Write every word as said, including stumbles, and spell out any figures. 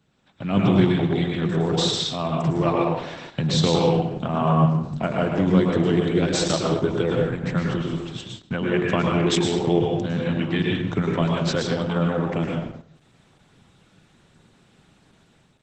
an unbelievable game here for us um, throughout. And so um, I, I do like the way you guys stuck with it there in terms of just, you know, we had to find a way to score a goal, and, and we did. Couldn't find that second one there in overtime.